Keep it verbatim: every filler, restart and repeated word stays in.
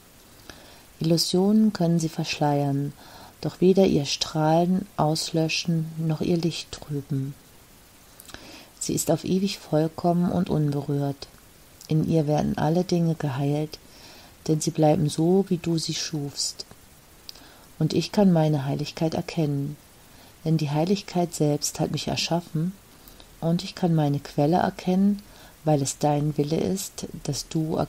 Illusionen können sie verschleiern, doch weder ihr Strahlen auslöschen, noch ihr Licht trüben. Sie ist auf ewig vollkommen und unberührt. In ihr werden alle Dinge geheilt, denn sie bleiben so, wie du sie schufst. Und ich kann meine Heiligkeit erkennen, denn die Heiligkeit selbst hat mich erschaffen, und ich kann meine Quelle erkennen, weil es dein Wille ist, dass du